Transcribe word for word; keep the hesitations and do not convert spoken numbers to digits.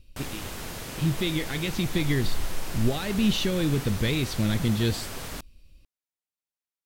he figure. I guess he figures, why be showy with the bass when I can just